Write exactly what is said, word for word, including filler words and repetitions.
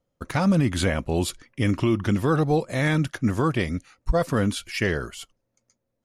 Common examples include convertible and converting preference shares.